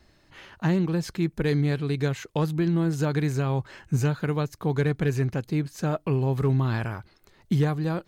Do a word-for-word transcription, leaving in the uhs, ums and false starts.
A engleski premijer ligaš ozbiljno je zagrizao za hrvatskog reprezentativca Lovru Majera. Javlja